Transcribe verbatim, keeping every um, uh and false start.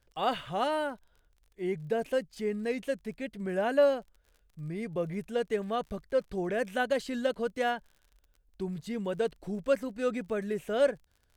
आहा! एकदाचं चेन्नईचं तिकीट मिळालं. मी बघितलं तेव्हा फक्त थोड्याच जागा शिल्लक होत्या. तुमची मदत खूपच उपयोगी पडली, सर.